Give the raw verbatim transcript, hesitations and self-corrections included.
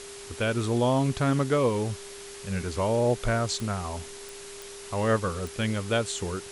but that is a long time ago, and it is all past now. However, a thing of that sort